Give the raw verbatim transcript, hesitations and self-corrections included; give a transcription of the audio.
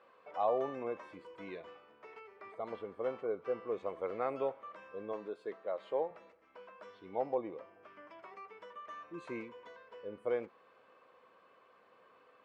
aún no existía. Estamos enfrente del Templo de San Fernando, en donde se casó Simón Bolívar. Y sí, enfrente